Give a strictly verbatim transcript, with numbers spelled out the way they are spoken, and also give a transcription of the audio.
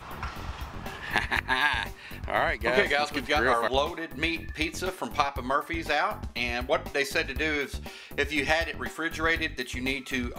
All right, guys. Okay, guys, we've got our loaded meat pizza from Papa Murphy's out, and what they said to do is, if you had it refrigerated, that you need to